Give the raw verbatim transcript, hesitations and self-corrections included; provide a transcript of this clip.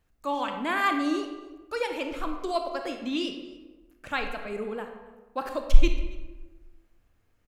ก่อนหน้านี้ก็ยังเห็นทำตัวปกติดีใครจะไปรู้ล่ะว่าเขาคิด